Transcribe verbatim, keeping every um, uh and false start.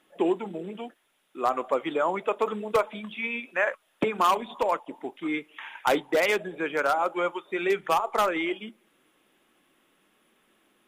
todo mundo lá no pavilhão e está todo mundo a fim de, né, queimar o estoque, porque a ideia do exagerado é você levar para ele